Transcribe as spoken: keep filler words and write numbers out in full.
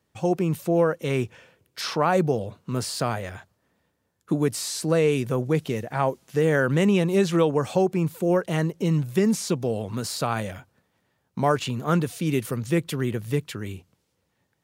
hoping for a tribal Messiah who would slay the wicked out there. Many in Israel were hoping for an invincible Messiah, marching undefeated from victory to victory.